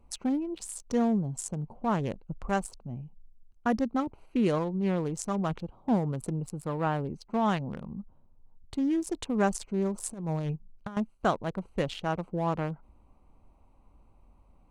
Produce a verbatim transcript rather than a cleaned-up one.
Strange stillness and quiet oppressed me. I did not feel nearly so much at home as in Missus O'Reilly's drawing-room. To use a terrestrial simile, I felt like a fish out of water.